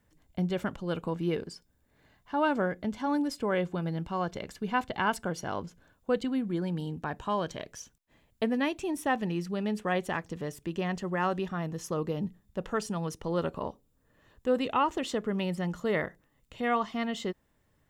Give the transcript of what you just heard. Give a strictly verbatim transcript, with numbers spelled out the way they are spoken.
and different political views. However, in telling the story of women in politics, we have to ask ourselves, what do we really mean by politics? In the nineteen seventies, women's rights activists began to rally behind the slogan, "The personal is political." Though the authorship remains unclear, Carol Hanish's